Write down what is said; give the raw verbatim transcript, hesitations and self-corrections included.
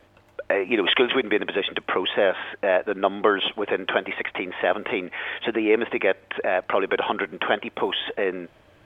Uh, you know, schools wouldn't be in a position to process uh, the numbers within twenty sixteen seventeen. So the aim is to get uh, probably about one hundred twenty posts in